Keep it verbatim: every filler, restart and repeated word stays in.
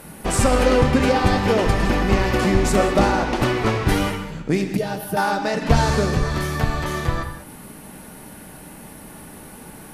Sono ubriaco, mi ha chiuso il bar in piazza Mercato.